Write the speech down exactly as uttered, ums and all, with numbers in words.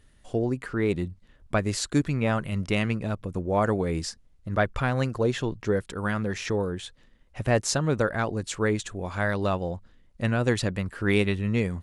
wholly created by the scooping out and damming up of the waterways and by piling glacial drift around their shores, have had some of their outlets raised to a higher level, and others have been created anew.